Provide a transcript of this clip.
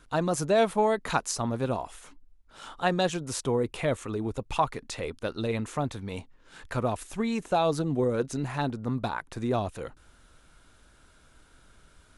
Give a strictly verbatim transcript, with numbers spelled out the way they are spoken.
I must therefore cut some of it off. I measured the story carefully with a pocket tape that lay in front of me, cut off three thousand words and handed them back to the author.